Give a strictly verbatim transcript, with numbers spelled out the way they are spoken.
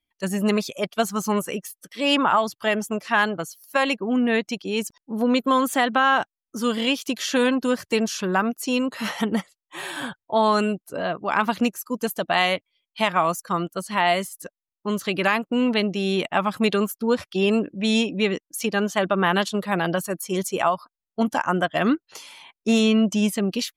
Das ist nämlich etwas, was uns extrem ausbremsen kann, was völlig unnötig ist, womit wir uns selber so richtig schön durch den Schlamm ziehen können und äh, wo einfach nichts Gutes dabei herauskommt. Das heißt, unsere Gedanken, wenn die einfach mit uns durchgehen, wie wir sie dann selber managen können, das erzählt sie auch unter anderem in diesem Gespräch.